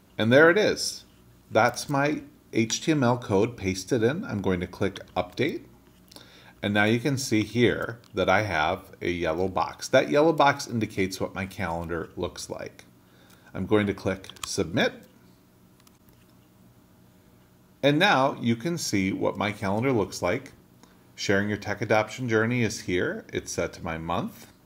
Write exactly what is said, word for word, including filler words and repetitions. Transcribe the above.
And there it is. That's my H T M L code pasted in. I'm going to click Update. And now you can see here that I have a yellow box. That yellow box indicates what my calendar looks like. I'm going to click Submit. And now you can see what my calendar looks like. Sharing Your Tech Adoption Journey is here. It's set to my month.